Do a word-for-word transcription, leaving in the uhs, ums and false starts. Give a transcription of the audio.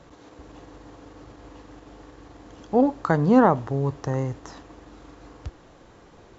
okko не работает